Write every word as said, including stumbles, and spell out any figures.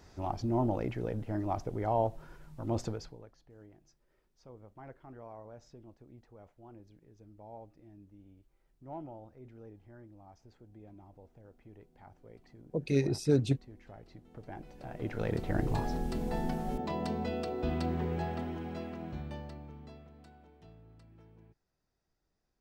loss, normal age-related hearing loss that we all, or most of us, will experience. So the mitochondrial R O S signal to E two F one is, is involved in the normal age-related hearing loss. This would be a novel therapeutic pathway to, okay, so to try to prevent uh, age-related hearing loss.